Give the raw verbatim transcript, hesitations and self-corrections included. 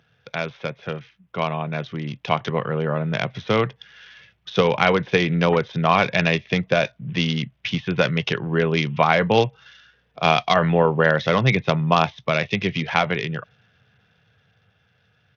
as sets have gone on, as we talked about earlier on in the episode. So I would say no, it's not. And I think that the pieces that make it really viable uh, are more rare. So I don't think it's a must, but I think if you have it in your